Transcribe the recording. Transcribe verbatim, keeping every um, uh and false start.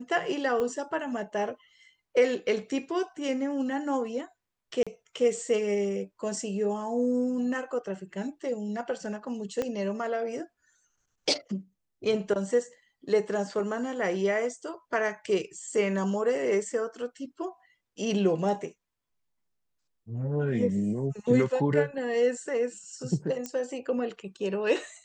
y la usa para matar. El, el tipo tiene una novia que, que se consiguió a un narcotraficante, una persona con mucho dinero mal habido, y entonces le transforman a la I A esto para que se enamore de ese otro tipo y lo mate. Ay, Es no, qué muy locura. bacana, es, es suspenso así como el que quiero ver.